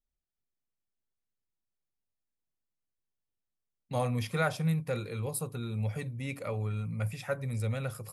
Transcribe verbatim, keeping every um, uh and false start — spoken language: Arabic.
ما هو المشكلة عشان انت ال- الوسط المحيط بيك او ال- مفيش حد من زمايلك